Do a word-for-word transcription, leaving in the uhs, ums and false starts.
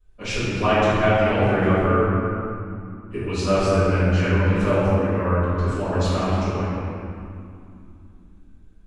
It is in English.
I shouldn't like to have the altering of her. It was thus that men generally felt in regard to Florence Mountjoy.